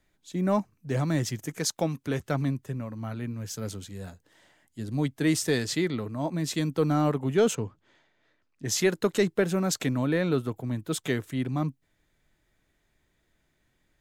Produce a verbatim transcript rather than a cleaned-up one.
Si no, déjame decirte que es completamente normal en nuestra sociedad. Y es muy triste decirlo, no me siento nada orgulloso. Es cierto que hay personas que no leen los documentos que firman,